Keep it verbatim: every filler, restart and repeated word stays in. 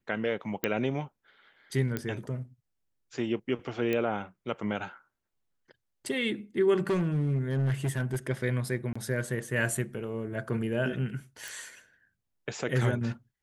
cambia como que el ánimo. Sí, ¿no es En- cierto? sí, yo, yo preferiría la, la primera. Sí, igual con energizantes, café, no sé cómo se hace, se hace, pero la comida, Sí, mm, esa exactamente. no.